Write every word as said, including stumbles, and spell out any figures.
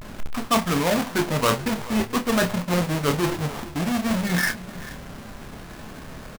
Tout simplement, c'est qu'on va baisser automatiquement déjà de